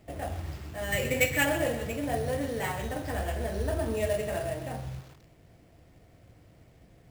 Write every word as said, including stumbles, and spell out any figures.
ഇതിന്റെ കളർ വരുമ്പോഴത്തേക്ക് നല്ലൊരു ലാവൻഡർ കളറാണ്, നല്ല ഭംഗിയുള്ള ഒരു കളറാണ് കേട്ടോ.